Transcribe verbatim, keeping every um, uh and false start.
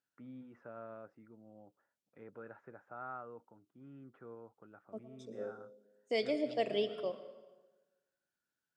pizza, así como eh, poder hacer asados con quinchos, con la Ok. familia. Se oye súper rico.